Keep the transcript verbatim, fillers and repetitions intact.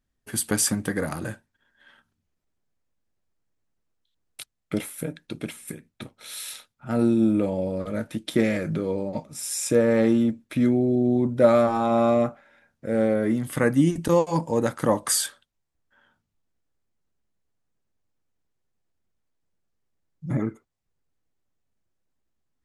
più spesso integrale. Perfetto, perfetto. Allora, ti chiedo, sei più da eh, infradito o da Crocs? Eh,